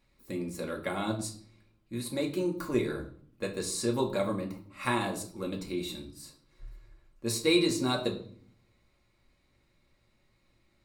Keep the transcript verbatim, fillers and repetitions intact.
things that are God's, he was making clear that the civil government has limitations. The state is not the